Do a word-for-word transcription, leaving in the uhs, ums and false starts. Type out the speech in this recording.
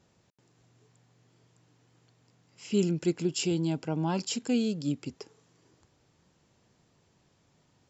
фильм приключения про мальчика египет